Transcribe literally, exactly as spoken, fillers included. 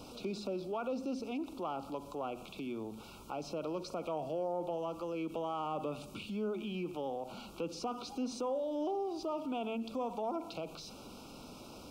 He says, what does this ink blot look like to you? I said, it looks like a horrible, ugly blob of pure evil that sucks the souls of men into a vortex